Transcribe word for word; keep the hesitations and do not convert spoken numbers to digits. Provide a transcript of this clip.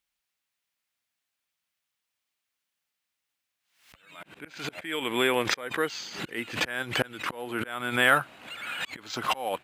This is a field of Leyland cypress, eight to ten, ten to twelves are down in there. Give us a call.